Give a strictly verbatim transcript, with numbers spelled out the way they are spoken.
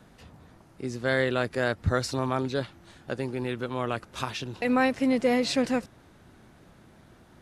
He's very like a personal manager. I think we need a bit more like passion. In my opinion, they should have